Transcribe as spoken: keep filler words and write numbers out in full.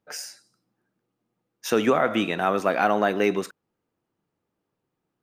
So you are vegan. I was like, I don't like labels.